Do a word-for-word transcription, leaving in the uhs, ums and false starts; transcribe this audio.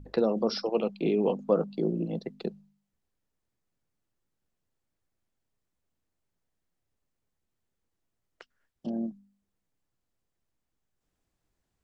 كده اخبار شغلك ايه واخبارك ايه ودنيتك كده؟ مم.